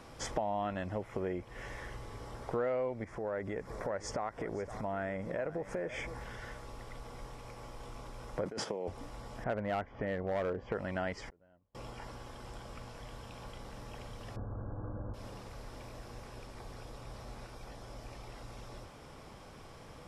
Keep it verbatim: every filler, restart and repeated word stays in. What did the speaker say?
spawn and hopefully grow before I get before I stock it with my edible fish. But this will, having the oxygenated water is certainly nice for them.